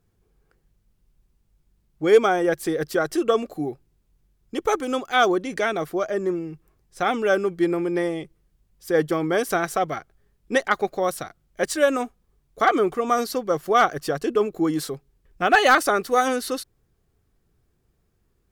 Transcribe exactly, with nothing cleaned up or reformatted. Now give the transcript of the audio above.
Wei ma yɛte atuatedɔm kuo. Nipa binom a wodi Ghanafoɔ anim saa mmerɛ no binom ne Sir John Mensah Saba ne Akokɔ-Ɔsa. Akyire no, Kwame Nkrumah nso bɛfoaa atuatedɔm kuo yi so. Nana Yaa Asantewa nso